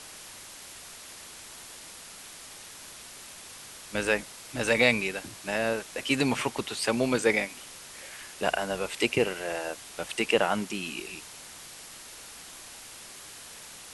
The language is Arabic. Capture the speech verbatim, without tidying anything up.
مزاج مزاجنجي ده ده اكيد المفروض كنتوا تسموه مزاجنجي. لا انا بفتكر، بفتكر عندي